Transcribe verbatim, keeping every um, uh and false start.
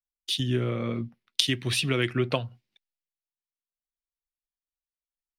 qui, euh, qui est possible avec le temps.